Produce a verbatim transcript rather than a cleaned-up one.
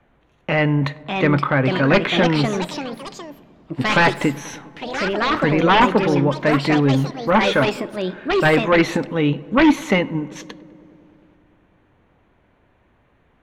and, and democratic, democratic elections. elections. In fact, it's pretty laughable, pretty laughable what they do in Russia. They've recently, They've recently resentenced